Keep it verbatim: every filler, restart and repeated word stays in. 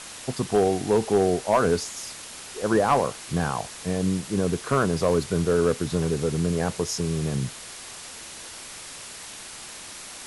multiple local artists every hour now. And, you know, the Current has always been very representative of the Minneapolis scene, and